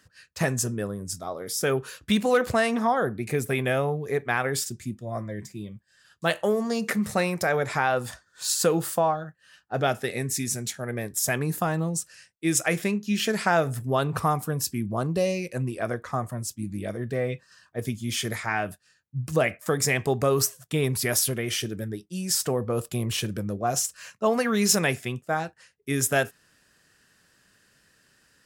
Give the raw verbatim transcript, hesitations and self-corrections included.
tens of millions of dollars. So people are playing hard because they know it matters to people on their team. My only complaint I would have so far about the in-season tournament semifinals is I think you should have one conference be one day and the other conference be the other day. I think you should have, like, for example, both games yesterday should have been the East or both games should have been the West. The only reason I think that is that